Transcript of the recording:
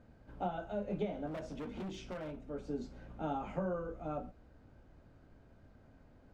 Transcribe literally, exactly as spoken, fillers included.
Uh, again, a message of his strength versus uh, her uh,